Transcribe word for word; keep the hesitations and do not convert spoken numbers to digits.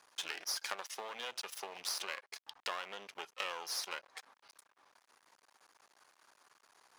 please. California to form Slick. Diamond with Earl Slick.